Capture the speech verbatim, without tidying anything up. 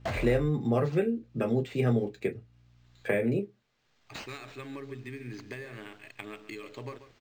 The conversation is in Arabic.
افلام مارفل بموت فيها موت كده، فاهمني؟ اصلا افلام مارفل دي بالنسبه لي انا انا يعتبر